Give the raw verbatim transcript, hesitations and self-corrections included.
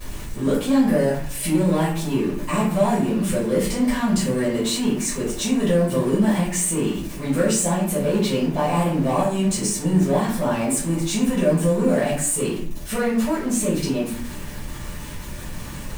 Look younger, feel like you. Add volume for lift and contour in the cheeks with Juvederm Voluma X C. Reverse signs of aging by adding volume to smooth laugh lines with Juvederm Voluma X C. For important safety information.